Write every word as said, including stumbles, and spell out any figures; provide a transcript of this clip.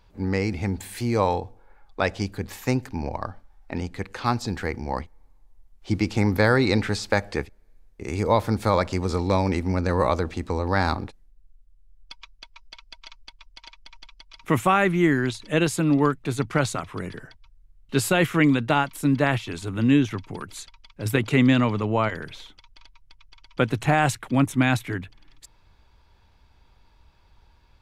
made him feel like he could think more and he could concentrate more. He became very introspective. He often felt like he was alone even when there were other people around. For five years, Edison worked as a press operator, deciphering the dots and dashes of the news reports as they came in over the wires. But the task, once mastered,